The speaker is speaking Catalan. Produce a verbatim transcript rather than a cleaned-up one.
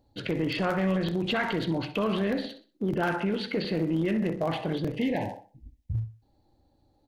que deixaven les butxaques mostoses i dàtils que servien de postres de fira.